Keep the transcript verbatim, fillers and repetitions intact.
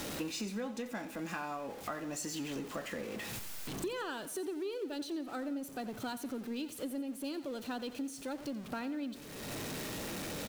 She's real different from how Artemis is usually portrayed. Yeah, so the reinvention of Artemis by the classical Greeks is an example of how they constructed binary